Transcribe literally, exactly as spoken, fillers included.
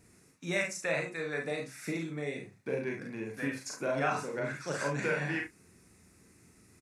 Jetzt, der hat, der hat viel mehr. Der hat irgendwie fünfzig Tage ja. sogar. Und äh, wie